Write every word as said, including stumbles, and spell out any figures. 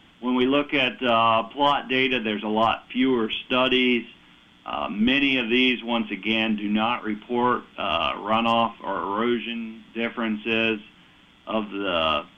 When we look at uh, plot data, there's a lot fewer studies. Uh, many of these, once again, do not report uh, runoff or erosion differences. Of the